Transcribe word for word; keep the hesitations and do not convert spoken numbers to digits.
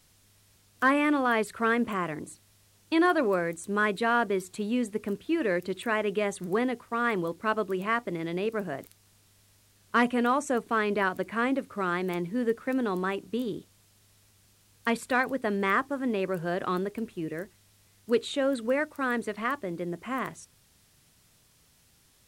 I analyze crime patterns. In other words, my job is to use the computer to try to guess when a crime will probably happen in a neighborhood. I can also find out the kind of crime and who the criminal might be. I start with a map of a neighborhood on the computer, which shows where crimes have happened in the past.